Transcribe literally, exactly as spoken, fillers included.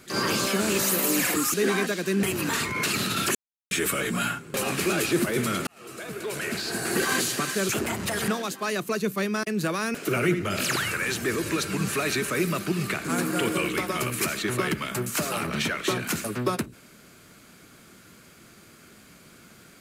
F M. Flash F M. Albert Gómez. Per cert, nou espai a Flash F M ens avant. La ritme. w w w punt flash f m punt cat. Tot el ritme de Flash F M. A la xarxa.